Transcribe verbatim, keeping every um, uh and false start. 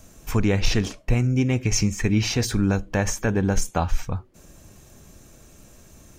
fuoriesce il tendine che si inserisce sulla testa della staffa.